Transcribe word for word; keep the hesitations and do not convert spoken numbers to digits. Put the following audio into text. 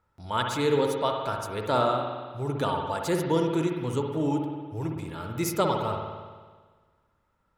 माचयेर वचपाक कांचवेता म्हूण गावपाचेंच बंद करीत म्हजो पूत म्हूण भिरांत दिसता म्हाका.